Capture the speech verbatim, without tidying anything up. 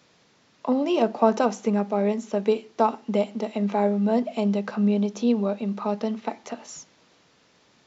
only a quarter of Singaporeans surveyed thought that the environment and the community were important factors